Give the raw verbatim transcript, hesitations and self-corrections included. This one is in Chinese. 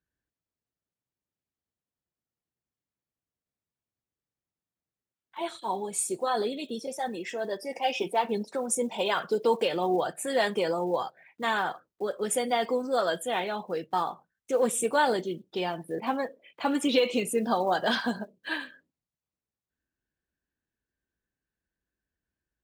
还好我习惯了，因为的确像你说的，最开始家庭重心培养就都给了我，资源给了我，那我我现在工作了，自然要回报，就我习惯了这这样子，他们他们其实也挺心疼我的。